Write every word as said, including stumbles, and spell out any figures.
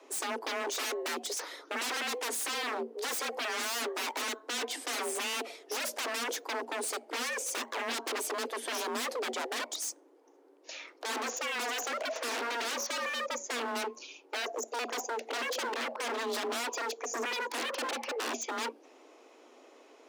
são como diabetes. Uma alimentação desregulada, ela pode fazer justamente como consequência o aparecimento e o surgimento da diabetes? Pode sim, mas eu sempre falo, não é só alimentação, né? Eu explico assim, que para a gente ver o quadro de diabetes, a gente precisa montar um quebra-cabeça, né?